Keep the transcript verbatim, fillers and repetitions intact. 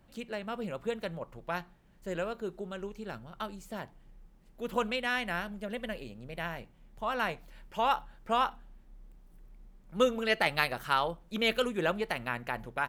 คิดอะไรมากไปเห็นว่าเพื่อนกันหมดถูกปะเสร็จแล้วก็คือกูมารู้ทีหลังว่าเอาอีสัตว์กูทนไม่ได้นะมึงจะเล่นเป็นนางเอกอย่างนี้ไม่ได้เพราะอะไรเพราะเพราะมึงมึงเลยแต่งงานกับเขาอีเมย์ก็รู้อยู่แล้วมึงจะแต่งงานกันถูกปะ